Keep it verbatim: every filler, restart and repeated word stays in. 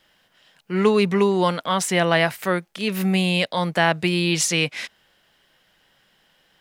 Louis Blue on asialla ja Forgive Me on tää biisi.